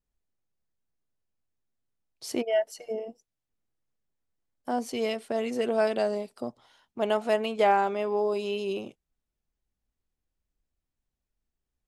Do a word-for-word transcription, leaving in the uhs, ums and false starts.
Sí, así es. Así es, Ferny, se los agradezco. Bueno, Ferny, ya me voy.